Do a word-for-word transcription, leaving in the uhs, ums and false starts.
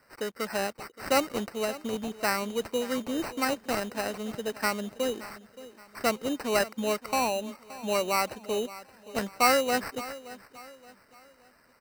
so perhaps some intellect may be found which will reduce my phantasm to the commonplace, some intellect more calm, more logical, and far less